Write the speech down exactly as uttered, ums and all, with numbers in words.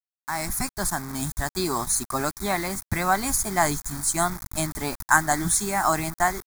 A efectos administrativos y coloquiales, prevalece la distinción entre Andalucía oriental